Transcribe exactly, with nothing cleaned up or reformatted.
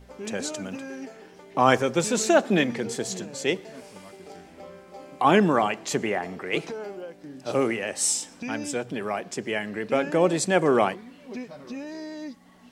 Testament. Either there's a certain inconsistency. I'm right to be angry. Oh yes, I'm certainly right to be angry, but God is never right.